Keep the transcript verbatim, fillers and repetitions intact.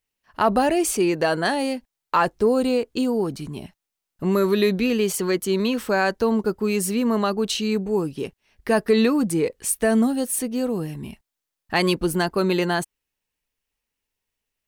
об Аресе и Данае, о Торе и Одине. Мы влюбились в эти мифы о том, как уязвимы могучие боги, как люди становятся героями. Они познакомили нас